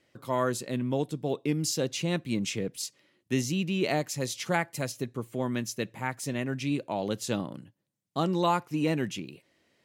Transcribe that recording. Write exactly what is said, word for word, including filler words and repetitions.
cars and multiple IMSA championships, the Z D X has track-tested performance that packs an energy all its own. Unlock the energy.